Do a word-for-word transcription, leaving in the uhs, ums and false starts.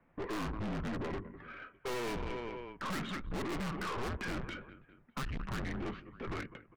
Or who would be about it? Uh, Chris, what other content are you bringing us tonight?